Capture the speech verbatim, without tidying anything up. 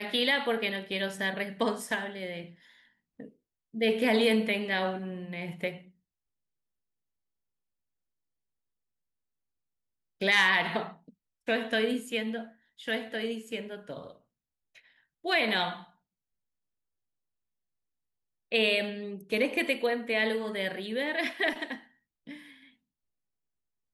tranquila porque no quiero ser responsable de, de que alguien tenga un, este, claro, yo estoy diciendo, yo estoy diciendo todo. Bueno, em, ¿querés que te cuente algo de River?